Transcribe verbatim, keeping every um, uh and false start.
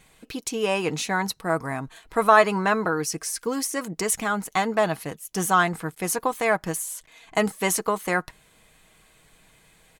P T A insurance program providing members exclusive discounts and benefits designed for physical therapists and physical therapists.